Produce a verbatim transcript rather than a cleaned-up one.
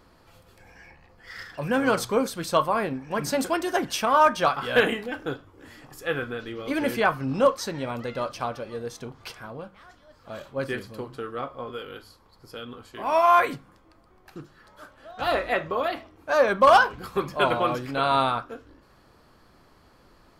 I've never known squirrels to be so violent. Like, since when do they charge at you? I know. It's evidently well. Even if you have nuts in your hand, they don't charge at you. They still cower. Right, where's do you have to talk to a rat? Oh, there it is. I was going to say, I'm not shooting. Oi! Hey, Ed boy. Hey, boy. Oh, oh nah.